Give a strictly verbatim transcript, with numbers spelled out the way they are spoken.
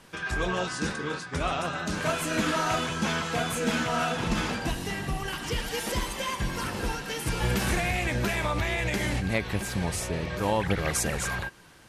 Nekad smo se dobro zezali.